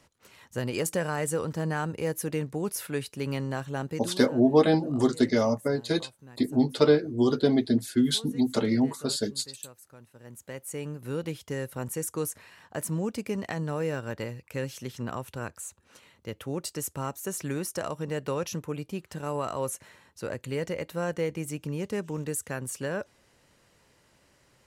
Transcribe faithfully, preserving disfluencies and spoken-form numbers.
Seine erste Reise unternahm er zu den Bootsflüchtlingen nach Lampedusa. Auf der oberen wurde gearbeitet, die untere wurde mit den Füßen in Drehung versetzt. Die Bischofskonferenz Betzing würdigte Franziskus als mutigen Erneuerer der kirchlichen Auftrags. Der Tod des Papstes löste auch in der deutschen Politik Trauer aus. So erklärte etwa der designierte Bundeskanzler: